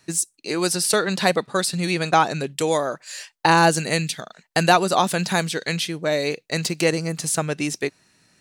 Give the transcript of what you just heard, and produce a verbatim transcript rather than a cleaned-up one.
it was a certain type of person who even got in the door as an intern. And that was oftentimes your entryway into getting into some of these big